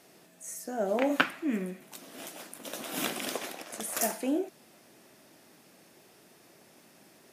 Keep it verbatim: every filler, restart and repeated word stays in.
So, hmm, it's a stuffing.